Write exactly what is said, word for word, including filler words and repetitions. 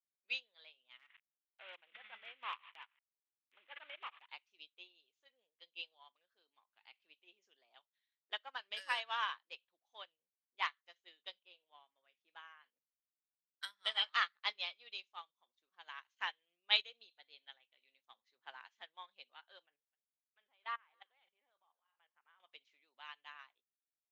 วิ่ง อะไรอย่างเงี้ย เออ มันก็จะไม่เหมาะกับ มันก็จะไม่เหมาะกับ แอกทิวิตี ซึ่งกางเกงวอร์มมันก็คือเหมาะกับ แอกทิวิตี ที่สุดแล้ว แล้วก็มันไม่ใช่เออ ว่าเด็กทุกคนอยากจะซื้อกางเกงวอร์มมาไว้ที่บ้าน อะฮดังนั้น ะ อะ อันเนี้ยยูนิฟอร์มของชุดพละ ฉันไม่ได้มีประเด็นอะไรกับยูนิฟอร์มชุดพละ ฉันมองเห็นว่า เออ มัน มัน มันใช้ได้ แล้วก็อย่างที่เธอบอกว่า มันสามารถเอามาเป็นชุดอยู่บ้านได้